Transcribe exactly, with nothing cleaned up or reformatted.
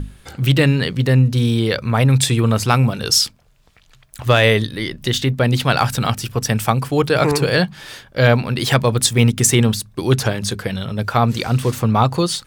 wie denn, wie denn die Meinung zu Jonas Langmann ist. Weil der steht bei nicht mal achtundachtzig Prozent Fangquote aktuell. Mhm. Ähm, und ich habe aber zu wenig gesehen, um es beurteilen zu können. Und da kam die Antwort von Markus,